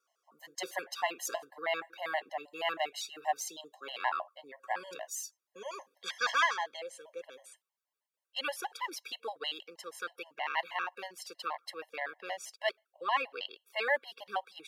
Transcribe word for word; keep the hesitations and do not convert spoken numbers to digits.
the different types of grandparent dynamics you have seen play out in your practice. You know, sometimes people wait until something bad happens to talk to a therapist, but why wait? Therapy can help you